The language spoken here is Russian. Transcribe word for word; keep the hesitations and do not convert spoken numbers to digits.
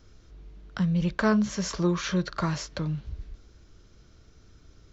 американцы слушают касту